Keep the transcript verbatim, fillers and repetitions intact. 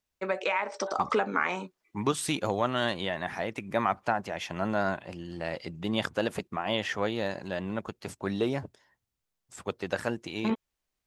يبقى إيه، عارف تتأقلم معاه؟ بصي، هو انا يعني حياة الجامعة بتاعتي عشان انا ال- الدنيا اختلفت معايا شوية، لان انا كنت في كلية، فكنت دخلت ايه، إمم.